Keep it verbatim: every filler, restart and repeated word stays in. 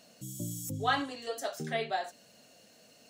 one million subscribers.